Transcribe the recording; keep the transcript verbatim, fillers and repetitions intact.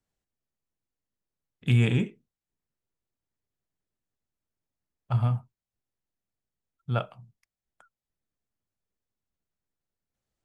ايه ايه. اها. لا.